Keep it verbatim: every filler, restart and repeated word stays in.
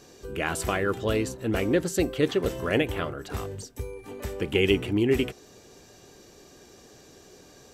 gas fireplace, and magnificent kitchen with granite countertops. The gated community